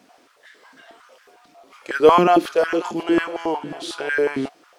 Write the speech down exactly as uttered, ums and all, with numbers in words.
گدا رفت در خونه امام حسین